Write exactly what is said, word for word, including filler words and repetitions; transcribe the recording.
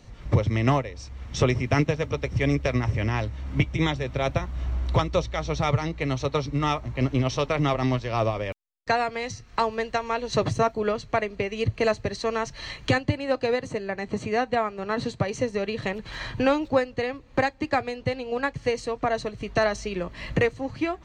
Pues menores, solicitantes de protección internacional, víctimas de trata. ¿Cuántos casos habrán que nosotros no, que, y nosotras no habremos llegado a ver? Cada mes aumentan más los obstáculos para impedir que las personas que han tenido que verse en la necesidad de abandonar sus países de origen no encuentren prácticamente ningún acceso para solicitar asilo, refugio